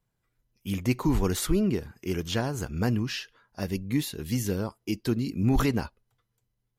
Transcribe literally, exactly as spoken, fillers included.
Il découvre le swing et le jazz manouche avec Gus Viseur et Tony Muréna.